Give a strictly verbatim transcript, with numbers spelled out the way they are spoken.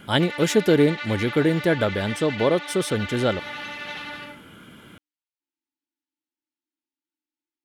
आनी अशे तरेन म्हजे कडेन त्या डब्यांचो बरोचसो संच जालो.